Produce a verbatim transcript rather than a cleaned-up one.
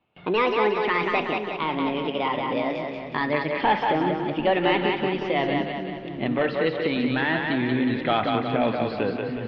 And now he's going to try a second avenue to get out of this. Uh, there's a custom. If you go to Matthew twenty-seven and verse fifteen, Matthew in his gospel tells us that